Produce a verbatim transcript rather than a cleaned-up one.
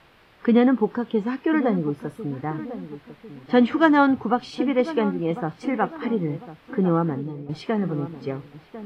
그녀는 복학해서 학교를 다니고 있었습니다. 전 휴가 나온 구 박 십 일의 시간 중에서 칠 박 팔 일을 그녀와 만나며 시간을 보냈죠.